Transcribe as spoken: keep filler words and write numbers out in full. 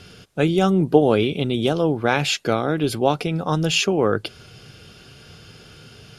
A young boy in a yellow rash guard is walking on the shore.